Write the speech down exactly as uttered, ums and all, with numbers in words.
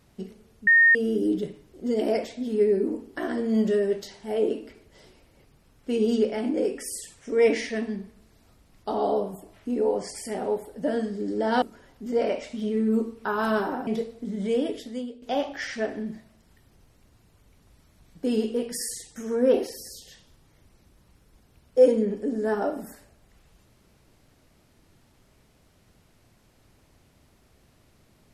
need that you undertake be an expression of yourself, the love that you are, and let the action be expressed in love.